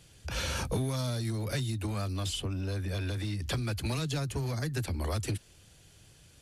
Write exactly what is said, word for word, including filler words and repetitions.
ويؤيد النص الذي الذي تمت مراجعته عدة مرات